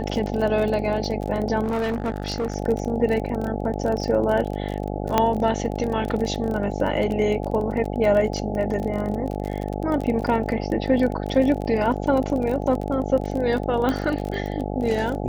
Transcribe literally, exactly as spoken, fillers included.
Kediler öyle gerçekten. Canlar en ufak bir şey sıkılsın direkt hemen paça atıyorlar. O bahsettiğim arkadaşımın da mesela eli kolu hep yara içindedir yani. Ne yapayım kanka işte çocuk çocuk diyor. Atsan atılmıyor, satsan satılmıyor falan diyor.